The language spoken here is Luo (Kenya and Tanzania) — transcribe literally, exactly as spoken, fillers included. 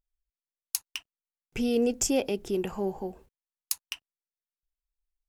Pii nitie e kind hoho